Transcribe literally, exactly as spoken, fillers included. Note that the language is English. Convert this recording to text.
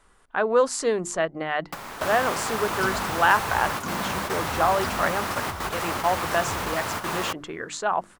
"I will soon," said Ned, "but I don't see what there is to laugh at unless you feel jolly triumphant, getting all the best of the expedition to yourself."